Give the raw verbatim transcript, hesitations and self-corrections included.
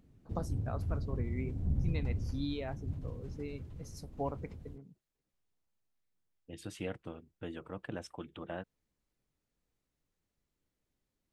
capacitados para sobrevivir, sin energía, sin todo ese, ese soporte que tenemos. Eso es cierto, pues yo creo que las culturas